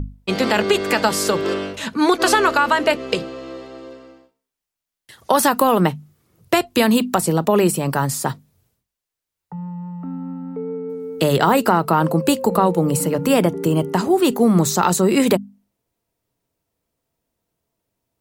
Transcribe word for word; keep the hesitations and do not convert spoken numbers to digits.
Tytär pitkä tossu. Mutta sanokaa vain Peppi. Osa kolme. Peppi on hippasilla poliisien kanssa. Ei aikaakaan, kun pikkukaupungissa jo tiedettiin, että huvikummussa asui yhden